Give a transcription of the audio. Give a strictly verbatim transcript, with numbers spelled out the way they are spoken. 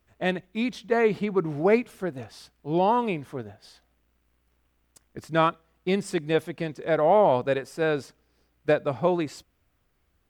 And each day he would wait for this, longing for this. It's not insignificant at all that it says that the Holy Spirit